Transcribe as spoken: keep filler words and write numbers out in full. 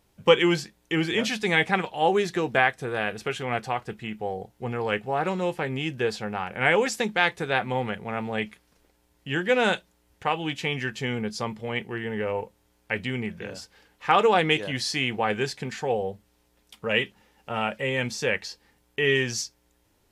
but it was it was yeah. interesting. I kind of always go back to that, especially when I talk to people when they're like, well, I don't know if I need this or not. And I always think back to that moment when I'm like, you're going to probably change your tune at some point where you're going to go, I do need this. Yeah. How do I make yeah. you see why this control, right, uh, A M six, is